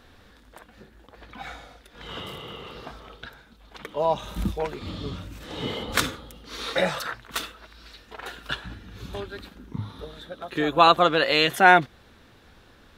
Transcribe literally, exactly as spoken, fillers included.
Oh, holy cool. Can you go out for a bit of airtime?